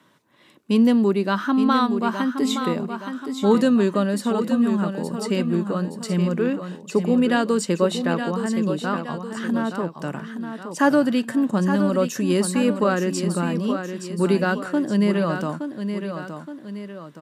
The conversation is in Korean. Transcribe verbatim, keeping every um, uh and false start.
믿는 무리가 한 마음과 한 뜻이 되어 모든 물건을 서로 통용하고 제 물건, 재물을 조금이라도 제 것이라고 하는 이가 하나도 없더라. 사도들이 큰 권능으로 주 예수의 부활을 증거하니 무리가 큰 은혜를 얻어